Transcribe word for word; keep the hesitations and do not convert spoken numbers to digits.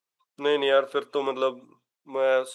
नहीं नहीं यार, फिर तो मतलब मैं